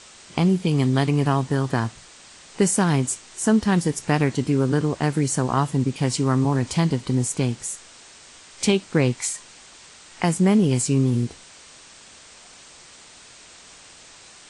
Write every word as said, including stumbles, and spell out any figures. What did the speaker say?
anything and letting it all build up. Besides, sometimes it's better to do a little every so often because you are more attentive to mistakes. Take breaks. As many as you need.